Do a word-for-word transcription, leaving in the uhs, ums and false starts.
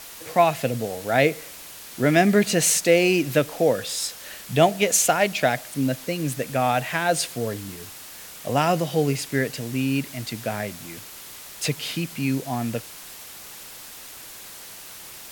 profitable, right? Remember to stay the course. Don't get sidetracked from the things that God has for you. Allow the Holy Spirit to lead and to guide you, to keep you on the